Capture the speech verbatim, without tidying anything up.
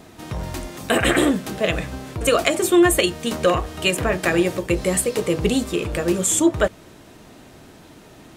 Espérenme. Digo, este es un aceitito que es para el cabello porque te hace que te brille el cabello súper.